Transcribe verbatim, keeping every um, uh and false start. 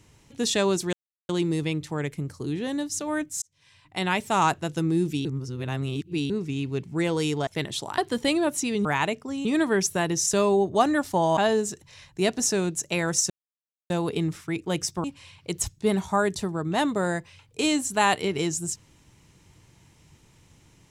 The show was really, really moving toward a conclusion of sorts. And I thought that the movie, I mean, the movie would really let finish line. But the thing about Steven Radically universe that is so wonderful because the episodes air so, so in free, like it's been hard to remember is that it is this